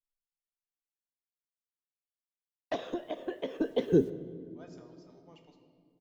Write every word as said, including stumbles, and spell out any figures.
Ouais, c'est un, c'est un bon point, je pense.